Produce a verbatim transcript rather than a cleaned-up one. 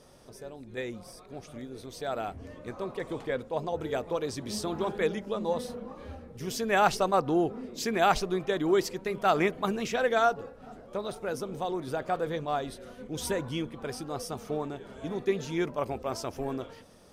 Serão dez construídas no Ceará. Então o que é que eu quero? Tornar obrigatória a exibição de uma película nossa, de um cineasta amador, cineasta do interior, esse que tem talento, mas não enxergado. Então nós precisamos valorizar cada vez mais um ceguinho que precisa de uma sanfona e não tem dinheiro para comprar uma sanfona.